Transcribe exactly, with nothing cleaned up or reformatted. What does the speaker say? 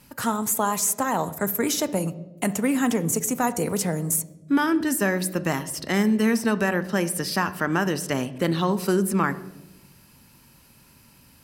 com slash style for free shipping and three sixty-five day returns. Mom deserves the best, and there's no better place to shop for Mother's Day than Whole Foods Market.